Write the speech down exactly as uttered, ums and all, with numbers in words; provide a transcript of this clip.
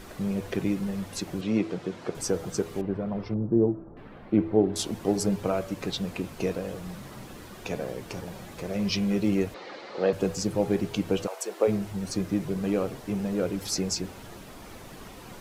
tinha querido em psicologia, portanto, a capacidade de conceptualizar novos modelos e pô-los, pô-los em práticas naquilo que era, que era, que era, que era a engenharia. É, portanto, desenvolver equipas de alto desempenho no sentido de maior e maior eficiência